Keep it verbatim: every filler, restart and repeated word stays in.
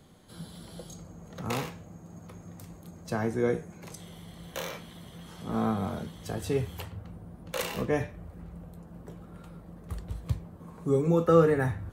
Đó. Trái dưới, à, trái trên. Ok. Hướng motor đây này,